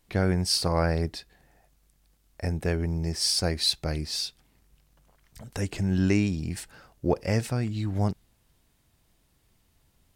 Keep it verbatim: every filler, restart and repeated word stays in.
go inside and they're in this safe space. They can leave whatever you want.